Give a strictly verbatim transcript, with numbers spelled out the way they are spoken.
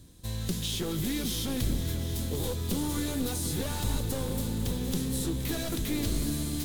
Що віршик готує на свято цукерки.